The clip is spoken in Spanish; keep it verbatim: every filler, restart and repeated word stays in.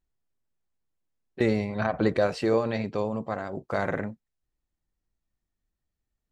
Sí, las aplicaciones y todo uno para buscar.